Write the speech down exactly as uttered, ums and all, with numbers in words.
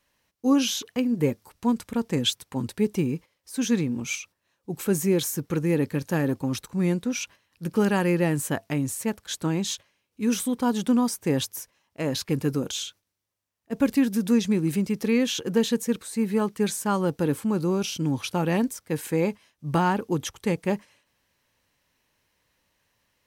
Hoje, em deco ponto proteste ponto pt, sugerimos o que fazer se perder a carteira com os documentos, declarar a herança em sete questões e os resultados do nosso teste a esquentadores. A partir de dois mil e vinte e três, deixa de ser possível ter sala para fumadores num restaurante, café, bar ou discoteca,